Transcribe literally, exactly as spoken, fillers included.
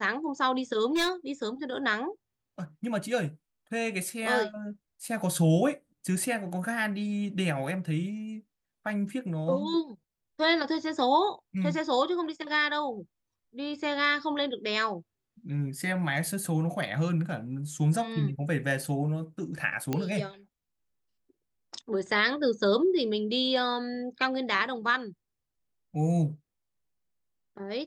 sáng hôm sau đi sớm nhá, đi sớm cho đỡ nắng. Ờ, nhưng mà chị ơi, thuê cái xe Ơi. xe có số ấy chứ xe có có ga đi đèo em thấy phanh phiếc Ừ, nó. thuê là thuê xe số, Ừ, thuê xe số chứ không đi xe ga đâu. Đi xe ga không lên được đèo. ừ, xe máy xe số nó khỏe hơn, với cả xuống dốc thì Ừ. mình cũng phải về số nó tự thả xuống được Thì ấy. ờ, buổi sáng từ sớm thì mình đi um, cao nguyên đá Đồng Văn. Ồ. Đấy,